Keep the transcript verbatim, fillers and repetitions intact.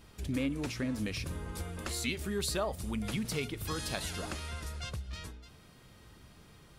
Manual transmission. See it for yourself when you take it for a test drive.